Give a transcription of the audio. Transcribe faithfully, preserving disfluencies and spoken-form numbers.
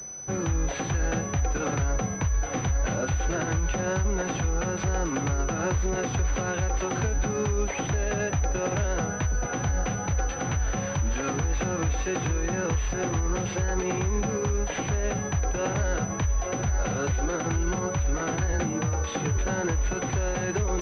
اصلا کم نشو ازم، عوض نشو، فقط تو که دوست دارم. جا به جا بشه جای آسمون و زمین، دوست دارم. از من مطمئن باش که تن تو ته